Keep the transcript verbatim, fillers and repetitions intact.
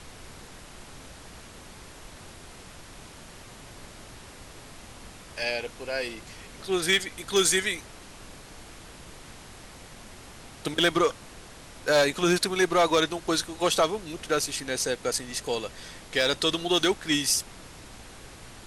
Era por aí. Inclusive, inclusive, tu me lembrou, é, inclusive tu me lembrou agora de uma coisa que eu gostava muito de assistir nessa época assim de escola, que era Todo Mundo Odeia o Chris.